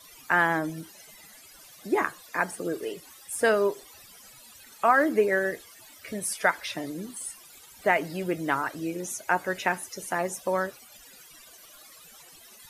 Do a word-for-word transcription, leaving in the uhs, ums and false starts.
Um, yeah, absolutely. So are there constructions that you would not use upper chest to size for?